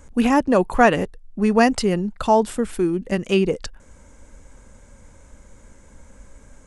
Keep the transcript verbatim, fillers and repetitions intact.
We had no credit. We went in, called for food, and ate it.